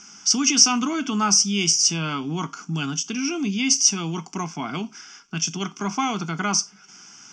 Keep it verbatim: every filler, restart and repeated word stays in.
В случае с Android у нас есть Work Managed режим и есть Work Profile. Значит, Work Profile — это как раз